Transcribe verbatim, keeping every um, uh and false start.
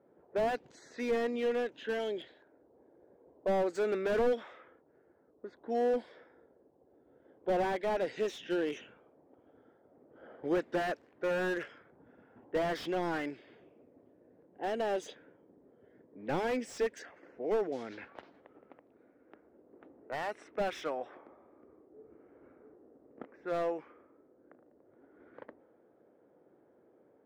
That C N unit trailing while I was in the middle was cool, but I got a history with that third dash nine. N S nine six four one. That's special. So